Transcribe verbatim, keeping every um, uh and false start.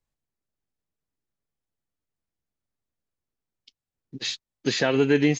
Dış- dışarıda dediğin